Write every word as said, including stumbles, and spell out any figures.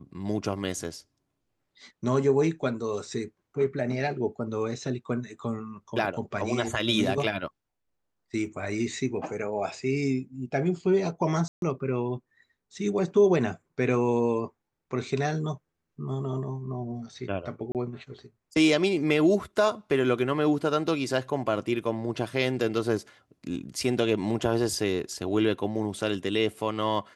muchos meses. No, yo voy cuando se puede planear algo, cuando voy a salir con, con, con Claro, como una compañeros, con salida, amigos. claro. Sí, pues ahí sí, pues, pero así, y también fue Aquaman solo, pero sí, igual estuvo buena, pero por el general no, no, no, no, no, así, Claro. tampoco voy mucho así. Sí, a mí me gusta, pero lo que no me gusta tanto quizás es compartir con mucha gente, entonces l- siento que muchas veces se, se vuelve común usar el teléfono,